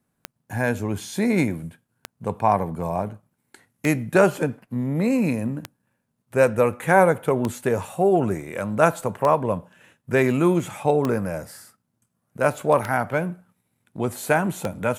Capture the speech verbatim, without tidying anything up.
has received the power of God, it doesn't mean that their character will stay holy, and that's the problem. They lose holiness. That's what happened with Samson. That's